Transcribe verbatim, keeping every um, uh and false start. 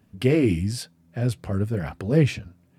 gaze as part of their appellation.